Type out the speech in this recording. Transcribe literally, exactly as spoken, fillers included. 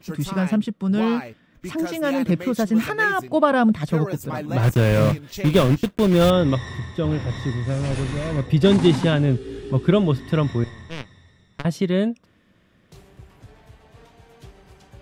두 시간 삼십 분을 상징하는 대표 사진 하나 꼽아라 하면 다 저거 꼽더라고요. 맞아요. 이게 언뜻 보면 막 국정을 같이 구상하고 막 비전 제시하는 뭐 그런 모습처럼 보여요. 사실은